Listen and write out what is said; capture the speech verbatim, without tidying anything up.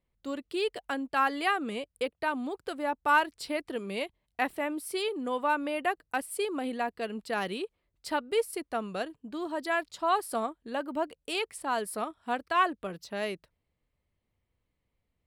तुर्कीक अंताल्यामे एकटा मुक्त व्यापार क्षेत्रमे एफएमसी नोवामेडक अस्सी महिला कर्मचारी छब्बीस सितम्बर दू हजार छओ सँ लगभग एक सालसँ हड़ताल पर छथि।